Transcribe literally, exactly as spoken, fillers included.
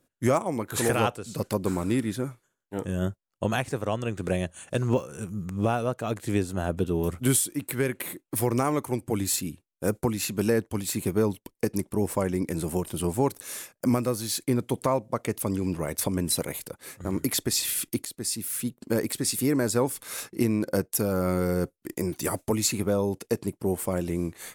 Ja, omdat ik geloof dat, dat dat de manier is. Hè. Ja. Ja. Om echte verandering te brengen. En wa- wa- welke activisme hebben we door? Dus ik werk voornamelijk rond politie. Hè, politiebeleid, politiegeweld, ethnic profiling enzovoort enzovoort. Maar dat is in het totaalpakket van human rights, van mensenrechten. Mm-hmm. Ik, specif- ik, specifiek, uh, ik specifieer mijzelf in het, uh, in het ja, politiegeweld, ethnic profiling,